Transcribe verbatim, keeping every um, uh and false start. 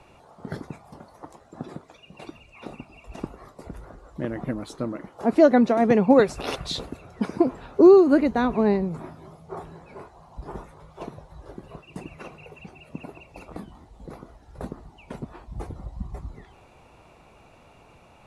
Man, I can't my stomach. I feel like I'm driving a horse. Ooh, look at that one.